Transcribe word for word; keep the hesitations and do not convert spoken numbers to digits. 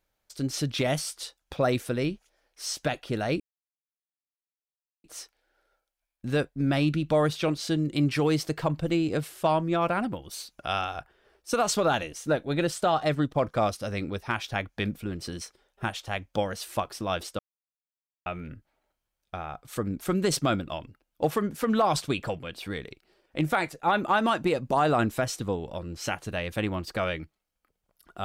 and suggest playfully, speculate that maybe Boris Johnson enjoys the company of farmyard animals. Uh, so that's what that is. Look, we're going to start every podcast, I think, with hashtag Bimfluencers, hashtag Boris fucks livestock. Um, uh, from from this moment on, or from from last week onwards, really. In fact, I'm I might be at Byline Festival on Saturday if anyone's going.